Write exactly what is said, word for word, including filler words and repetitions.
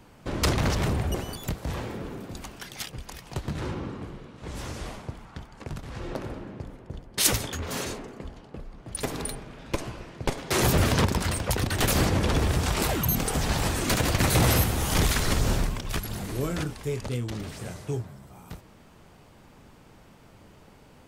Muerte de ultratumba.